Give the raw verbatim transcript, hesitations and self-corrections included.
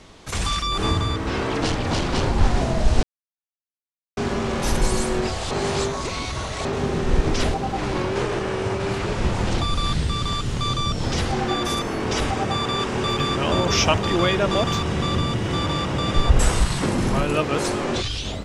Shanty Raider mod. I love it.